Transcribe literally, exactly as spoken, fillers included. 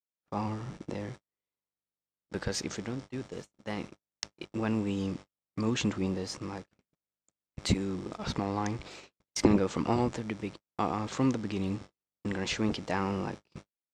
far there, because if we don't do this, then when we motion tween this like to a small line, it's gonna go from all to the big uh, from the beginning and gonna shrink it down like